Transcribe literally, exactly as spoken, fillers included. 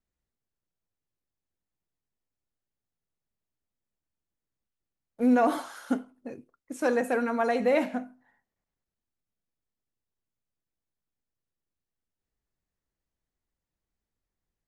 No, suele ser una mala idea.